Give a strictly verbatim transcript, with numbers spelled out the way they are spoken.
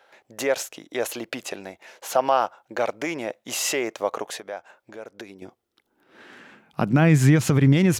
дерзкий и ослепительный. Сама гордыня и сеет вокруг себя гордыню. Одна из ее современниц